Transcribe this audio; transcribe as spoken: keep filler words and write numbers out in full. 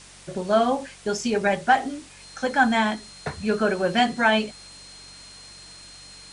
below, you'll see a red button. Click on that. You'll go to Eventbrite.